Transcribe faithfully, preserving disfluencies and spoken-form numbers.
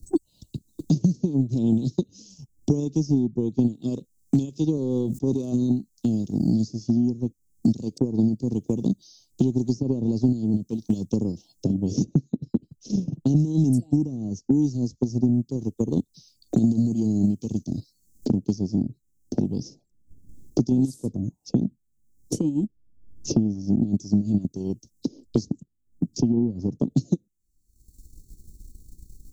Bueno, puede que sí, puede que no. A ver, mira que yo podría, a ver, no sé si re- recuerdo, mi peor recuerdo, pero yo creo que estaría relacionado con una película de terror, tal vez. Ah, no, Sí. mentiras. Uy, ¿sabes cuál sería mi peor recuerdo? Cuando murió mi perrita. Creo que es así, tal vez. ¿Tú tienes Uf, mascota? ¿Sí? sí. Sí, sí, sí. Entonces imagínate, pues sigue viva, ¿cierto?